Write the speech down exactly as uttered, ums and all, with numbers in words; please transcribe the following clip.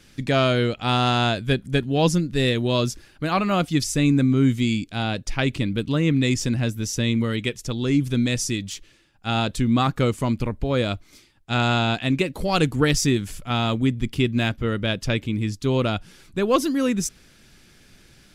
ago uh, that that wasn't there was, I mean, I don't know if you've seen the movie uh, Taken, but Liam Neeson has the scene where he gets to leave the message uh, to Mako from Tropoja uh, and get quite aggressive uh, with the kidnapper about taking his daughter. There wasn't really this